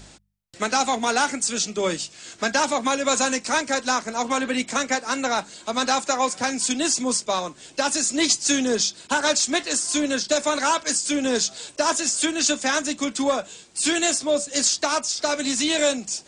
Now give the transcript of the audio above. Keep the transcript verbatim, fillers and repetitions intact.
Man darf auch mal lachen zwischendurch. Man darf auch mal über seine Krankheit lachen, auch mal über die Krankheit anderer. Aber man darf daraus keinen Zynismus bauen. Das ist nicht zynisch. Harald Schmidt ist zynisch. Stefan Raab ist zynisch. Das ist zynische Fernsehkultur. Zynismus ist staatsstabilisierend.